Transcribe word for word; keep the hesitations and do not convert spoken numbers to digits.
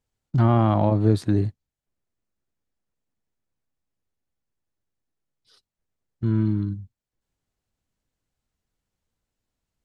हाँ ऑब्वियसली। हम्म।